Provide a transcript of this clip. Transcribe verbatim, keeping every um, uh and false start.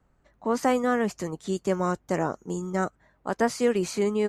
交際のある人に聞いて回ったら、みんな、私より収入